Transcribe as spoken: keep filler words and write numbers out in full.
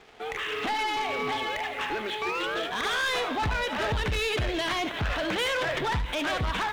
Hey, let me speak your name. I ain't worried doing me tonight. A little sweat ain't never hurt.